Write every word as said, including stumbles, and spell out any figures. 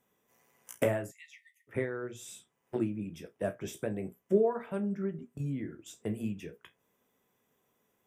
as Israel prepares to leave Egypt after spending four hundred years in Egypt.